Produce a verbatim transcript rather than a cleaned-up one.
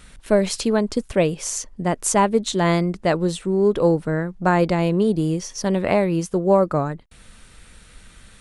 First he went to Thrace, that savage land that was ruled over by Diomedes, son of Ares, the war god.